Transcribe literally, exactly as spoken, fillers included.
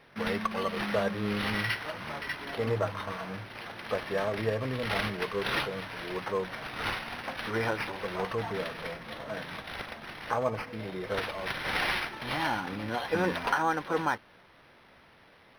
baik kalau tadi kini bakhan but yeah we haven't even done wardrobe because wardrobe we have the wardrobe we are doing and I want to see the rest also yeah I mean even I want to put my